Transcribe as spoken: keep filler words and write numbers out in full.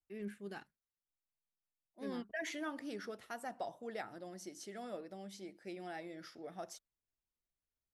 运输的，对嗯，吗？但实际上可以说它在保护两个东西，其中有一个东西可以用来运输，然后其